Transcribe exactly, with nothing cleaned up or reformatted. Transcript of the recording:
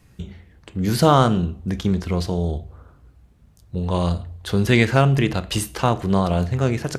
좀 유사한 느낌이 들어서 뭔가 전 세계 사람들이 다 비슷하구나 라는 생각이 살짝